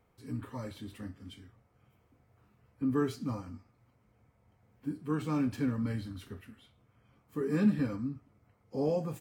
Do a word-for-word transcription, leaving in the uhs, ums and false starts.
in Christ who strengthens you. In verse nine, verse nine and ten are amazing scriptures. For in him all the